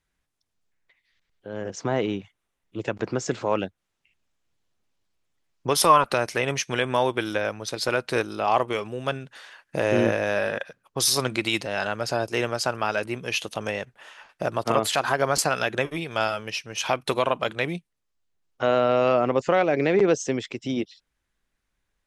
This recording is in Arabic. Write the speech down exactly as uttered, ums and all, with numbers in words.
آه، اسمها ايه؟ اللي كانت بتمثل في علا. بص، هو انا هتلاقيني مش ملم قوي بالمسلسلات العربي عموما. امم. آه، خصوصا الجديده، يعني مثلا هتلاقيني مثلا مع القديم قشطه تمام. آه، ما اه. اتفرجتش على حاجه مثلا اجنبي، ما مش مش حابب تجرب اجنبي؟ آه، انا بتفرج على اجنبي بس مش كتير.